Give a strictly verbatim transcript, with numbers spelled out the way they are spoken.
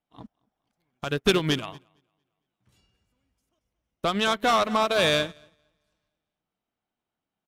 A jdete do mina. Tam nějaká armáda je.